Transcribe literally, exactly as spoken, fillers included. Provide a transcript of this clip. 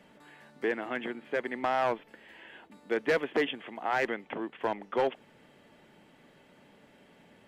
been one hundred seventy miles. The devastation from Ivan through from Gulf